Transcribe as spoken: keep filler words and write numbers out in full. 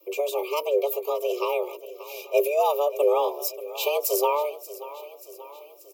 Managers are having difficulty hiring. If you have open roles, chances are